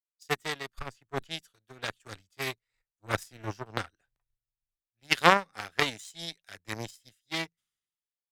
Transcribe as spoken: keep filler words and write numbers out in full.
C'étaient les principaux titres de l'actualité. Voici le journal. L'Iran a réussi à démystifier